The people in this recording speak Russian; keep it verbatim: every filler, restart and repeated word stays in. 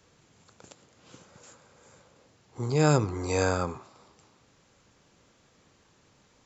ням ням